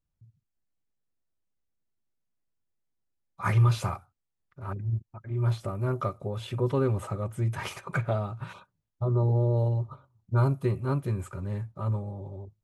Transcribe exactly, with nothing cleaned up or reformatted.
ありました。あり、ありました。なんかこう、仕事でも差がついたりとか、あのーなんて、なんていうんですかね。あのー